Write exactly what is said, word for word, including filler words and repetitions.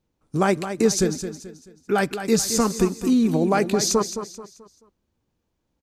like, like it's, an, like, like it's something evil, like it's something.